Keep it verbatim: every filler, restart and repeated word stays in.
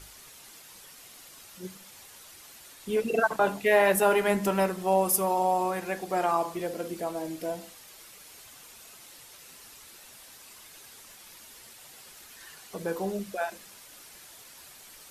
Gli verrà qualche esaurimento nervoso irrecuperabile praticamente. Vabbè, comunque.